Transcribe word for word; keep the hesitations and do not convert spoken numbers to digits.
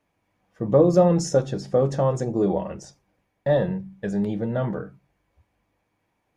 For bosons such as photons and gluons, "n" is an even number.